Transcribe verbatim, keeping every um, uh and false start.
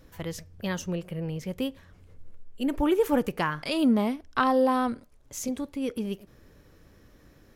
για να σου είμαι ειλικρινής, γιατί είναι πολύ διαφορετικά. Είναι, αλλά συν τούτη